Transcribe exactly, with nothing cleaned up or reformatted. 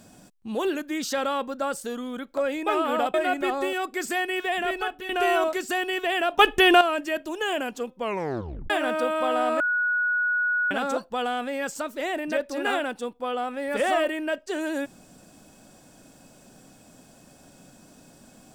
ਮੁੱਲ ਦੀ ਸ਼ਰਾਬ ਦਾ ਸਰੂਰ ਕੋਈ ਨਾ ਭੰਗੜਾ ਬਿਨਾ ਪੀਤਿਓ ਕਿਸੇ ਨਹੀਂ ਵੇਣਾ ਪੱਟਣਾ ਕਿਸੇ ਨਹੀਂ ਵੇਣਾ ਪੱਟਣਾ ਜੇ ਤੂੰ ਨੈਣਾ ਚੋਂ ਪਲਾ ਨੈਣਾ ਚੋਂ ਪਲਾਵੇਂ ਨੈਣਾ ਚੋਂ ਪਲਾਵੇਂ ਅਸਾਂ ਫੇਰ ਨੱਚਣਾ ਨੈਣਾ ਚੋਂ ਪਲਾਵੇਂ ਫੇਰ ਨੱਚ